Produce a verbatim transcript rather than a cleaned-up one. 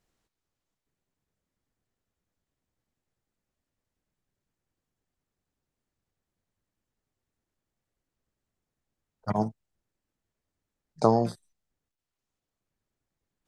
Então, então,